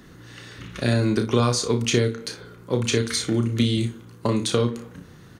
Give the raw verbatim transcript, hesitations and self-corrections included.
and the glass object objects would be on top